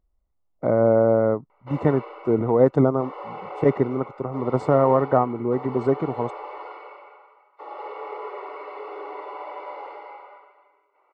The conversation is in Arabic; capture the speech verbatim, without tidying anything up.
آه دي كانت الهوايات اللي انا فاكر ان انا كنت اروح المدرسه وارجع من الواجب اذاكر وخلاص.